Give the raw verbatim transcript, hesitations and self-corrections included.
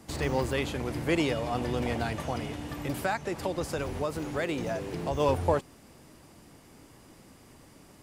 stabilization with video on the Lumia nine twenty. In fact, they told us that it wasn't ready yet, although of course